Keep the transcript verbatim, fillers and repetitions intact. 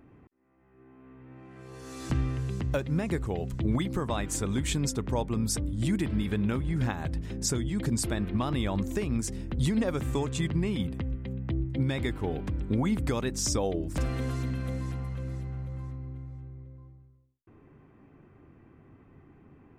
At Megacorp, we provide solutions to problems you didn't even know you had, so you can spend money on things you never thought you'd need. Megacorp, we've got it solved.